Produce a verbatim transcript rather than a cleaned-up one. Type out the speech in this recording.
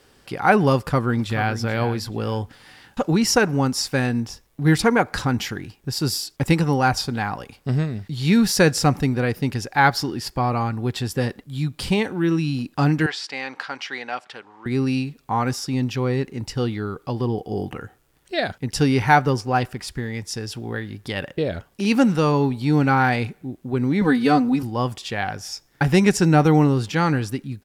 I love covering jazz. Covering I jazz, always yeah. will. We said once, Sven, we were talking about country. This is, I think, in the last finale. Mm-hmm. You said something that I think is absolutely spot on, which is that you can't really understand country enough to really honestly enjoy it until you're a little older. Yeah. Until you have those life experiences where you get it. Yeah. Even though you and I, when we were young, we loved jazz. I think it's another one of those genres that you